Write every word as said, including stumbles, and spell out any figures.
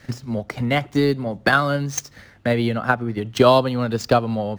more connected, more balanced. Maybe you're not happy with your job and you want to discover more